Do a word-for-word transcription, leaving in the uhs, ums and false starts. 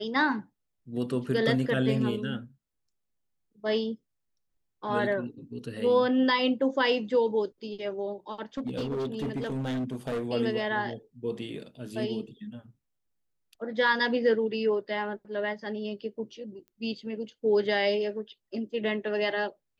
वही ना। वो तो कुछ फिर तो गलत करते हैं निकालेंगे ही हम। ना। वही। और बिल्कुल, वो तो है ही। वो नाइन टू फाइव जॉब होती है वो, और या छुट्टी वो कुछ नहीं टिपिकल मतलब। नाइन टू फाइव छुट्टी वाली वो तो वगैरह। बहुत बहुत ही अजीब वही। होती है ना। और जाना भी जरूरी होता है, मतलब ऐसा नहीं है कि कुछ बीच में कुछ हो जाए या कुछ इंसिडेंट वगैरह